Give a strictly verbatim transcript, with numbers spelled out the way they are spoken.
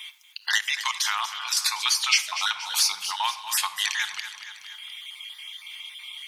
Limikotherm ist touristisch vor allem auf Senioren und Familien